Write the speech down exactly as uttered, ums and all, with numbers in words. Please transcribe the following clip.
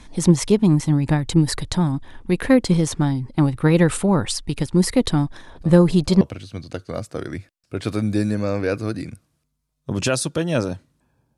His misgivings in regard to Mousqueton recurred to his mind and with greater force because Mousqueton, though he didn't... Prečo sme to takto nastavili? Prečo ten deň nemá viac hodín? Lebo čas sú peniaze.